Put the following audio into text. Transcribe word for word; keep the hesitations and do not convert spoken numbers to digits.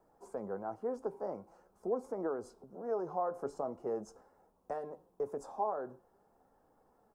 finger. Now here's the thing, fourth finger is really hard for some kids, and if it's hard,